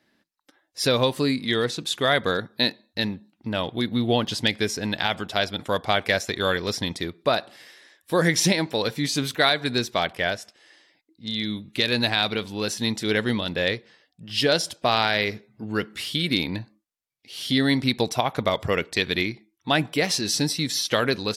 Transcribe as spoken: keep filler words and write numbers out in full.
So hopefully you're a subscriber, and, and no, we, we won't just make this an advertisement for a podcast that you're already listening to. But for example, if you subscribe to this podcast, you get in the habit of listening to it every Monday just by repeating, hearing people talk about productivity. My guess is since you've started listening